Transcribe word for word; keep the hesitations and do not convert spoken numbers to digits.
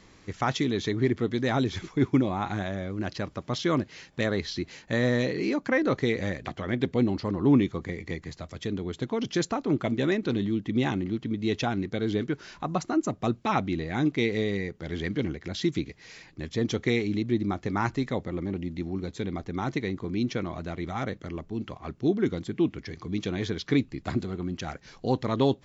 È facile seguire i propri ideali se poi uno ha eh, una certa passione per essi. Eh, io credo che, eh, naturalmente poi non sono l'unico che, che, che sta facendo queste cose, c'è stato un cambiamento negli ultimi anni, negli ultimi dieci anni per esempio, abbastanza palpabile anche eh, per esempio nelle classifiche, nel senso che i libri di matematica o perlomeno di divulgazione matematica incominciano ad arrivare per l'appunto al pubblico anzitutto, cioè incominciano a essere scritti, tanto per cominciare, o tradotti